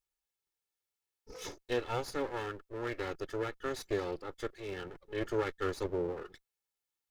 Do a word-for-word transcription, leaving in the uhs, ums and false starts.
It also earned Morita the Directors Guild of Japan New Directors Award.